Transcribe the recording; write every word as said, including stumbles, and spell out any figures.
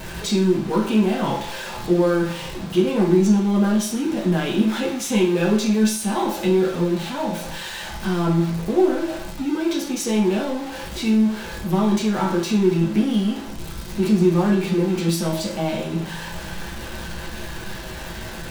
to working out or getting a reasonable amount of sleep at night. You might be saying no to yourself and your own health. Um, or you might just be saying no to volunteer opportunity B because you've already committed yourself to A.